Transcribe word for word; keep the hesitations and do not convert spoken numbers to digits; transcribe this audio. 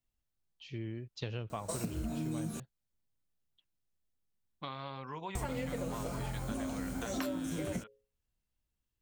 去健身房或者是去外面？呃，如果有人的话，我会选择两个人，但是